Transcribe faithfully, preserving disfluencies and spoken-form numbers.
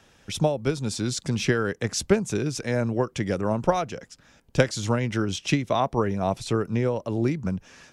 Small businesses can share expenses and work together on projects. Texas Ranger's Chief Operating Officer Neil Liebman